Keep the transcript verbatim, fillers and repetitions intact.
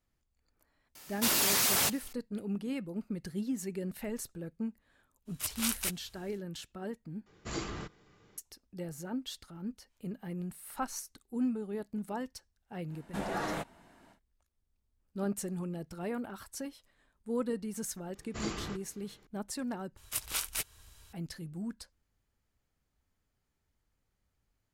Dank der zerklüfteten Umgebung mit riesigen Felsblöcken und tiefen, steilen Spalten ist der Sandstrand in einen fast unberührten Wald eingebettet. neunzehnhundertdreiundachtzig wurde dieses Waldgebiet schließlich Nationalpark, ein Tribut